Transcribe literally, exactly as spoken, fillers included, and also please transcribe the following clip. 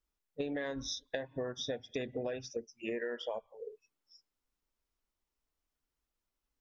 Heyman's efforts have stabilized the theatre's operations.